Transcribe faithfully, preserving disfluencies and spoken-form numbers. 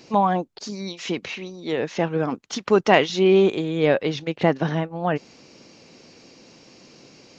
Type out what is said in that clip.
vraiment un kiff et puis, heu, faire le un petit potager et heu et je m'éclate vraiment.